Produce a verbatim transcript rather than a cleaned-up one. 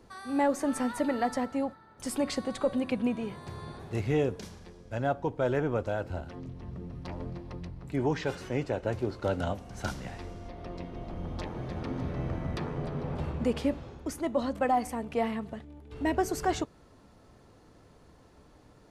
मैं उस इंसान से मिलना चाहती हूँ जिसने क्षितिज को अपनी किडनी दी है। देखिए, मैंने आपको पहले भी बताया था कि वो शख्स नहीं चाहता कि उसका नाम सामने आए। देखिए, उसने बहुत बड़ा एहसान किया है हम पर। मैं बस उसका शुक्र